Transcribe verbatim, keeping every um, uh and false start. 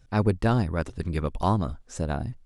I would die rather than give up Alma, said I.